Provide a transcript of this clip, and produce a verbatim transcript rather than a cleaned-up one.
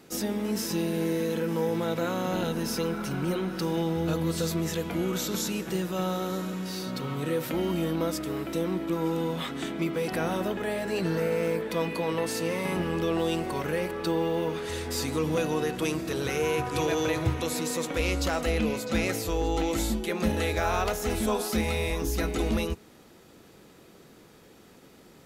En mi ser nómada de sentimiento, agotas mis recursos y te vas. Tú mi refugio y más que un templo, mi pecado predilecto, aun conociendo lo incorrecto. Sigo el juego de tu intelecto. Y me pregunto si sospecha de los besos que me regalas en su ausencia. Tú me